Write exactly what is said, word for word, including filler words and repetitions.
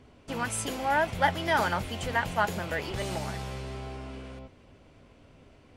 you want to see more of, let me know and I'll feature that flock member even more.